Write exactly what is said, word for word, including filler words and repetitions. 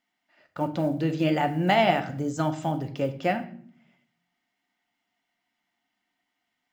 Quand on devient la mère des enfants de quelqu'un